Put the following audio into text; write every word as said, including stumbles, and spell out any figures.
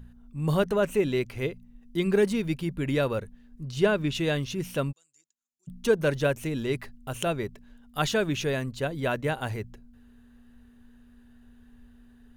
महत्त्वाचे लेख हे इंग्रजी विकिपीडियावर ज्या विषयांशी संबंधित उच्च दर्जाचे लेख असावेत अशा विषयांच्या याद्या आहेत.